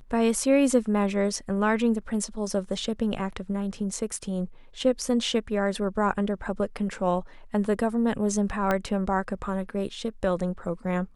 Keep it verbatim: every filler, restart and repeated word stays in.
By a series of measures enlarging the principles of the Shipping Act of nineteen sixteen, ships and shipyards were brought under public control, and the government was empowered to embark upon a great shipbuilding program.